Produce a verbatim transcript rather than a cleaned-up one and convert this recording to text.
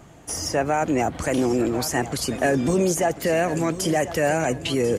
Ça va, mais après, non, non, non, c'est impossible. Euh, brumisateur, ventilateur, et puis euh,